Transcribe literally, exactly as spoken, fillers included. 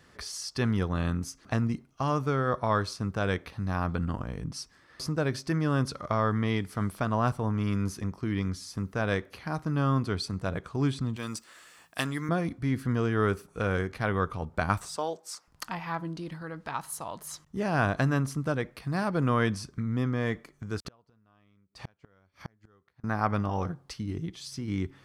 stimulants, and the other are synthetic cannabinoids. Synthetic stimulants are made from phenylethylamines, including synthetic cathinones or synthetic hallucinogens. And you might be familiar with a category called bath salts. I have indeed heard of bath salts. Yeah, and then synthetic cannabinoids mimic this delta nine tetrahydrocannabinol, or T H C,